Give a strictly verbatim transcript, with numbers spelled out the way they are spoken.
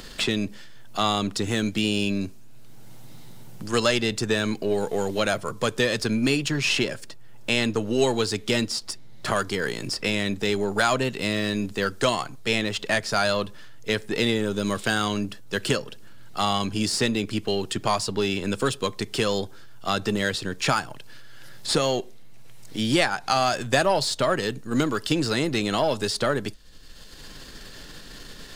um, to him being related to them or or whatever. But there, it's a major shift, and the war was against Targaryens, and they were routed, and they're gone, banished, exiled. If any of them are found, they're killed. Um, he's sending people to possibly, in the first book, to kill uh, Daenerys and her child. So, yeah, uh, that all started. Remember, King's Landing and all of this started because